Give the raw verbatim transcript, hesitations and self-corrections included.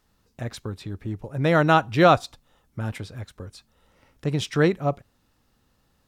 experts here, people. And they are not just mattress experts. They can straight up